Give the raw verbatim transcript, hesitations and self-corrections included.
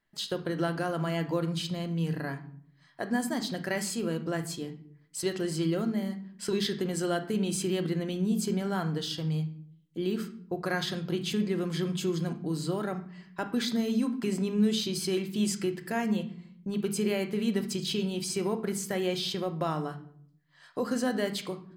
что предлагала моя горничная Мирра. Однозначно красивое платье, светло-зеленое, с вышитыми золотыми и серебряными нитями-ландышами. Лиф украшен причудливым жемчужным узором, а пышная юбка из немнущейся эльфийской ткани не потеряет вида в течение всего предстоящего бала. Ох и задачку